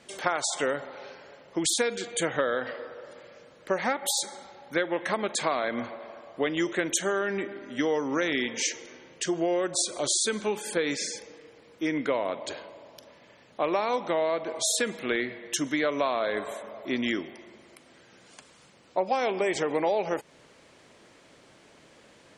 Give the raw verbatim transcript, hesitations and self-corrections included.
pastor who said to her, "Perhaps there will come a time when you can turn your rage towards a simple faith in God. Allow God simply to be alive in you." A while later, when all her